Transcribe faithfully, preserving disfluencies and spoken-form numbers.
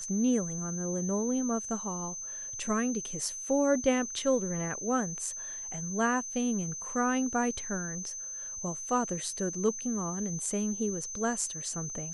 kneeling on the linoleum of the hall, trying to kiss four damp children at once, and laughing and crying by turns, while father stood looking on and saying he was blessed or something.